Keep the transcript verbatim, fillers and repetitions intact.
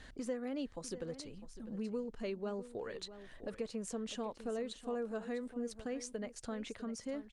Is there any possibility, we will pay well for it, of getting some sharp fellow to follow her home from this place the next time she comes here?